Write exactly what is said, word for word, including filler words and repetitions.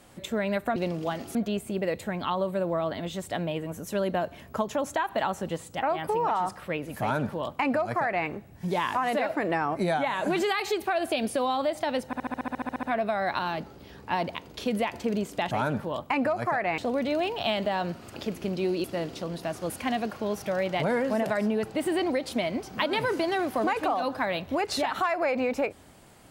touring. They're from even once in D C, but they're touring all over the world, and it was just amazing. So it's really about cultural stuff, but also just step oh, dancing, cool. which is crazy, crazy Fun. cool. And go-karting. Like yeah. On a so, different note. Yeah. Yeah, which is actually it's part of the same. So all this stuff is part of our uh, uh, kids' activity special. Fun. Cool. And go-karting. Like we're doing, and um, kids can do the Children's Festival. It's kind of a cool story that Where is one this? of our newest. This is in Richmond. Nice. I'd never been there before. Michael, go-karting. Which yeah. highway do you take?